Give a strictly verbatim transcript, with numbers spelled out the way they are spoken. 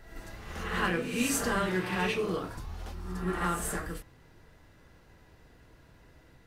How to restyle your casual look without sacrifice.